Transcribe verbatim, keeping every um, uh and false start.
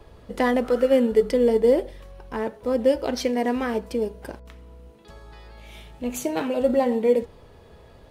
ഇതാണ് ഇപ്പോൾ ഇത് വെന്തിട്ടുള്ളത്. അപ്പോൾ ഇത് കുറച്ച് നേരം മാറ്റി വെക്കുക. നെക്സ്റ്റ് നമ്മളൊരു ബ്ലെൻഡർ എടുക്കുക.